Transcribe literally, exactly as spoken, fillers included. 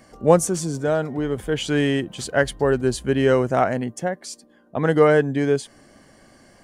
Once this is done, we've officially just exported this video without any text. I'm going to go ahead and do this.